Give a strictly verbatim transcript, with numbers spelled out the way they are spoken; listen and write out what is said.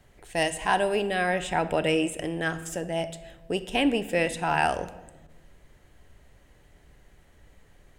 First, how do we nourish our bodies enough so that we can be fertile?